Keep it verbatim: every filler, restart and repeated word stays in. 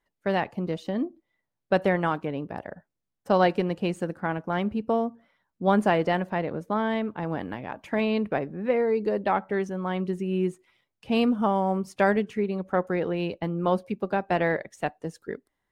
for that condition, but they're not getting better. So like in the case of the chronic Lyme people, once I identified it was Lyme, I went and I got trained by very good doctors in Lyme disease, came home, started treating appropriately, and most people got better except this group.